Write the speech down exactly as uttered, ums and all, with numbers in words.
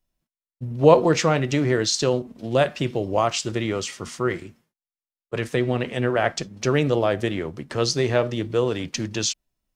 what we're trying to do here is still let people watch the videos for free. But if they want to interact during the live video, because they have the ability to dis